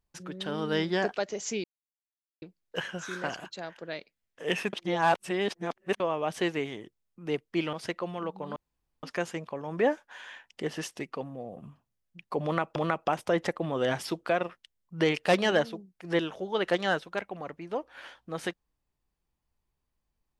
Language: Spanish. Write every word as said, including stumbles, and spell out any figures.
escuchado de ella. Tepache, sí. Sí, la escuchaba por ahí. Ese tenía a base de, de pilo, no sé cómo lo conozcas en Colombia, que es este como, como una, una pasta hecha como de azúcar, de caña de azúcar, del jugo de caña de azúcar como hervido, no sé